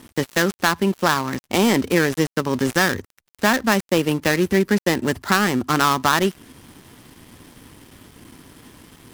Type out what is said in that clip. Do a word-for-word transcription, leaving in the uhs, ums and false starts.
to show-stopping flowers, and irresistible desserts. Start by saving thirty-three percent with Prime on all body